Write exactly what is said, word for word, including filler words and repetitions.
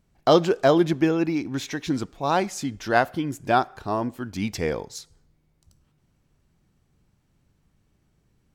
Elig- eligibility restrictions apply. See DraftKings dot com for details.